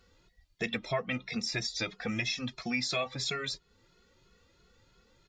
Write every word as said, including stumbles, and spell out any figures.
The department consists of commissioned police officers